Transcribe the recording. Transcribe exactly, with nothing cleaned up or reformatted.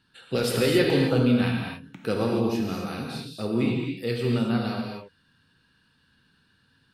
L'estrella contaminant que va evolucionar abans, avui és una nana.